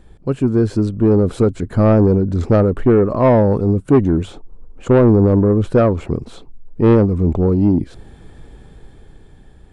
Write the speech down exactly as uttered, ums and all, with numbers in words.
Much of this has been of such a kind that it does not appear at all in the figures showing the number of establishments and of employees.